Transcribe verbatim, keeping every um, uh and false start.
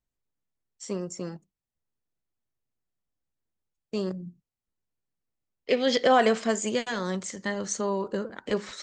Sim, sim, sim. Eu, olha, eu fazia antes, né? Eu sou, eu, eu